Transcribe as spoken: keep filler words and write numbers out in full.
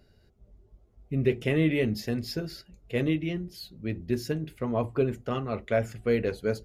In the Canadian census, Canadians with descent from Afghanistan are classified as West